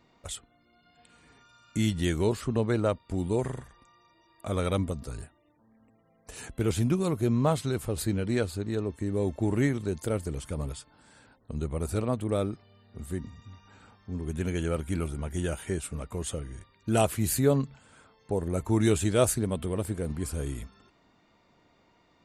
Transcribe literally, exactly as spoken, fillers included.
Y llegó su novela Pudor a la gran pantalla. Pero sin duda lo que más le fascinaría sería lo que iba a ocurrir detrás de las cámaras, donde parecer natural, en fin, uno que tiene que llevar kilos de maquillaje es una cosa que... La afición por la curiosidad cinematográfica empieza ahí.